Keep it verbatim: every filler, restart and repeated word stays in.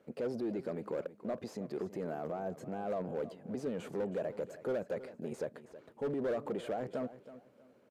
Kezdődik, amikor napi szintű rutinná vált nálam, hogy bizonyos vloggereket követek, nézek. Hobbiból akkor is vágtam,